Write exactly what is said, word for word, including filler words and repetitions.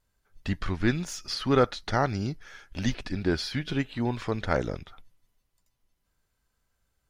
Die Provinz Surat Thani liegt in der Südregion von Thailand.